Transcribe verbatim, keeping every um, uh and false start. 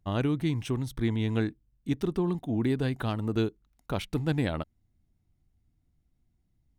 ആരോഗ്യ ഇൻഷുറൻസ് പ്രീമിയങ്ങൾ ഇത്രത്തോളം കൂടിയതായി കാണുന്നത് കഷ്ടം തന്നെയാണ്.